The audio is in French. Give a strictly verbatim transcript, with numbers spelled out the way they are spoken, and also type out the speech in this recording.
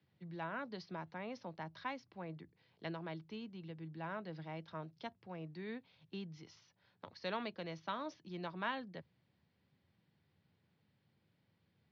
Les globules blancs de ce matin sont à treize virgule deux. La normalité des globules blancs devrait être entre quatre virgule deux et dix. Donc, selon mes connaissances, il est normal de